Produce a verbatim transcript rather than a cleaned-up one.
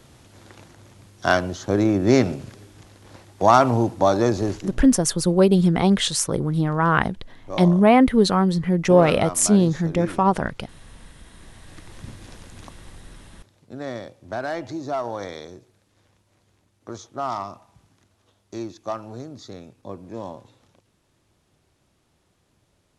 and Sharirin, one who possesses... The princess was awaiting him anxiously when he arrived, and ran to his arms in her joy at seeing her dear father again. In a varieties of ways, Krishna is convincing Arjuna